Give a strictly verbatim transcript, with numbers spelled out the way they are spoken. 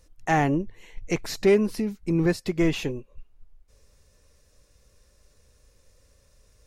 an extensive investigation.